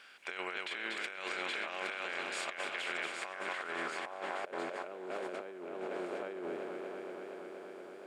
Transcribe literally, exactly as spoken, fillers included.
There were two thousand pound scattered palm trees.